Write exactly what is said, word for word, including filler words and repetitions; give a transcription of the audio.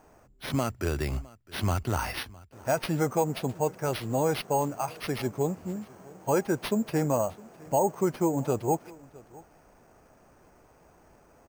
Smart Building, Smart Life. Herzlich willkommen zum Podcast Neues Bauen achtzig Sekunden. Heute zum Thema Baukultur unter Druck.